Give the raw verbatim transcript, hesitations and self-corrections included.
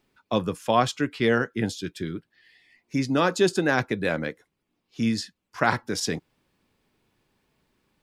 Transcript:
of the Foster Care Institute. He's not just an academic, he's practicing.